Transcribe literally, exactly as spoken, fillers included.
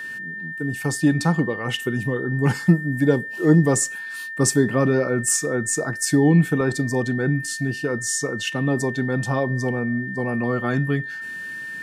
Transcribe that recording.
bin ich fast jeden Tag überrascht, wenn ich mal irgendwo wieder irgendwas, was wir gerade als, als Aktion vielleicht im Sortiment nicht als, als Standardsortiment haben, sondern, sondern neu reinbringen.